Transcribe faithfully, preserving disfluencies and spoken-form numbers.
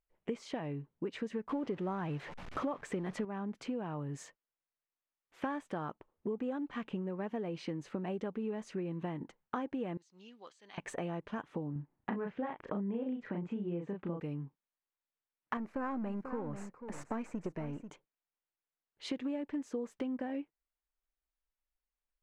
This show, which was recorded live, clocks in at around two hours. First up, we'll be unpacking the revelations from A W S reInvent, I B M's new watsonx A I platform, and reflect on nearly twenty years of blogging. And for our main course, a spicy debate. Should we open source Dingo?